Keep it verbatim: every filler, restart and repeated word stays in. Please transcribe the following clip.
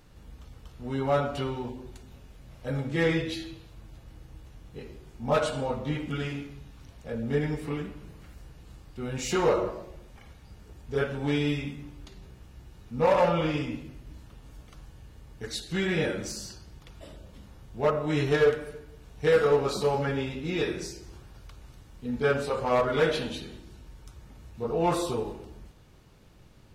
We want to engage much more deeply and meaningfully to ensure that we not only experience what we have had over so many years in terms of our relationship, but also